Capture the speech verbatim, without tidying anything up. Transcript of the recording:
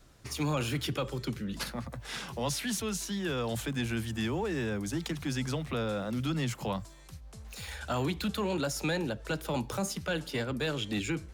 Effectivement, un jeu qui n'est pas pour tout public. En Suisse aussi, on fait des jeux vidéo et vous avez quelques exemples à nous donner, je crois. Alors oui, tout au long de la semaine, la plateforme principale qui héberge des jeux